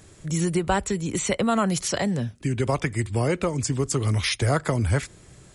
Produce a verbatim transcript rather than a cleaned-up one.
Diese Debatte, die ist ja immer noch nicht zu Ende. Die Debatte geht weiter und sie wird sogar noch stärker und heftiger.